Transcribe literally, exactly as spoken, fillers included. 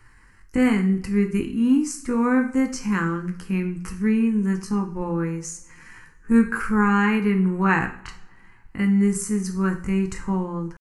Then through the east door of the town came three little boys, who cried and wept, and this is what they told.